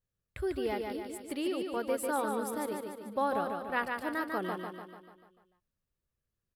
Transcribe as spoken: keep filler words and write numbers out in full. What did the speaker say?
ଠୁରିଆଟି ସ୍ତ୍ରୀ ଉପଦେଶ ଅନୁସାରେ ବର ପ୍ରାର୍ଥନା କଲା।